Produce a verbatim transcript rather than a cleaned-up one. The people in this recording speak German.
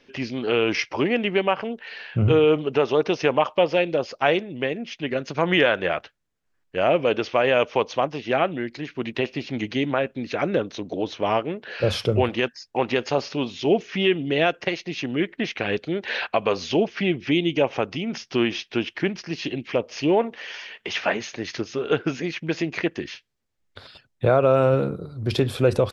diesen äh, Sprüngen, die wir machen, Mhm. ähm, da sollte es ja machbar sein, dass ein Mensch eine ganze Familie ernährt. Ja, weil das war ja vor zwanzig Jahren möglich, wo die technischen Gegebenheiten nicht annähernd so groß waren. Das stimmt. Und jetzt, und jetzt hast du so viel mehr technische Möglichkeiten, aber so viel weniger Verdienst durch, durch künstliche Inflation. Ich weiß nicht, das äh, sehe ich ein bisschen kritisch. Ja, da besteht vielleicht auch